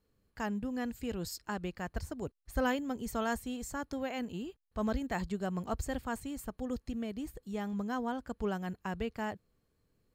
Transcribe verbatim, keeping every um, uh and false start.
kandungan virus A B K tersebut. Selain mengisolasi satu W N I, pemerintah juga mengobservasi sepuluh tim medis yang mengawal kepulangan A B K